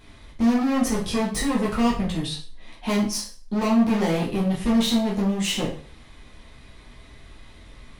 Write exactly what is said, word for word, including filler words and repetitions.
The Indians had killed two of the carpenters, hence long delay in the finishing of the new ship.